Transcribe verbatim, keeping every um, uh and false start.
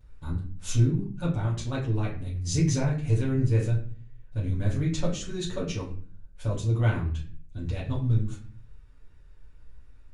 and flew about like lightning, zigzag hither and thither, that whomever he touched with his cudgel fell to the ground and dared not move.